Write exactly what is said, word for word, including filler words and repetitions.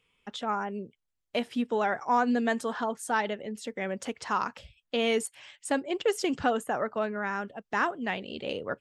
touch on if people are on the mental health side of Instagram and TikTok is some interesting posts that were going around about nine eight eight where